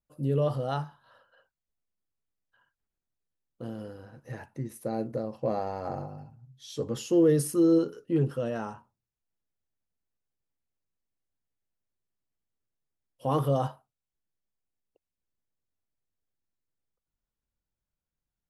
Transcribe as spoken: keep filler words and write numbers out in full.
尼罗河啊。嗯，哎呀，第三的话，什么苏维斯运河呀？黄河。